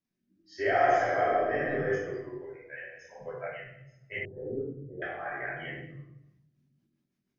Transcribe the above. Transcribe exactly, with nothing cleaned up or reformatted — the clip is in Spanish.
Se ha observado dentro de estos grupos diferentes comportamientos, entre ellos el apareamiento.